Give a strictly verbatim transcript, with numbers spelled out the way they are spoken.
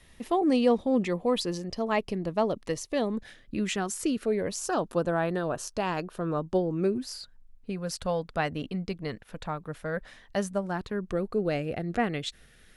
If only you'll hold your horses until I can develop this film, you shall see for yourself whether I know a stag from a bull moose," he was told by the indignant photographer as the latter broke away and vanished.